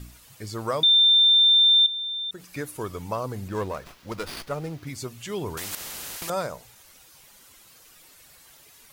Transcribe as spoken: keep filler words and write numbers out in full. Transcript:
is around the perfect gift for the mom in your life with a stunning piece of jewelry. Nile.